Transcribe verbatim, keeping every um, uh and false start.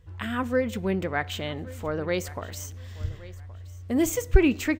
average wind direction for the race course. And this is pretty tricky